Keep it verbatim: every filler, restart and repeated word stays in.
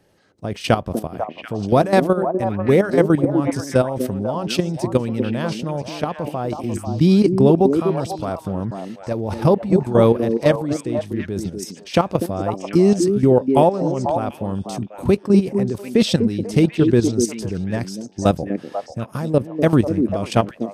like Shopify. For whatever and wherever you want to sell, from launching to going international, Shopify is the global commerce platform that will help you grow at every stage of your business. Shopify is your all-in-one platform to quickly and efficiently take your business to the next level. Now, I love everything about Shopify.